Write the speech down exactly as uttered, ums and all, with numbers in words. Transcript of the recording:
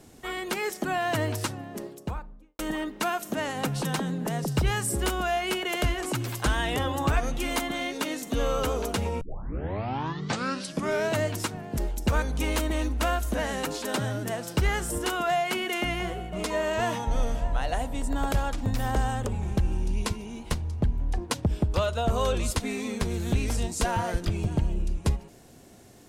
In His grace, walking in perfection, that's just the way it is. I am working in His glory. His grace, working in perfection, that's just the way it is. Yeah, my life is not ordinary, but the Holy Spirit lives inside me.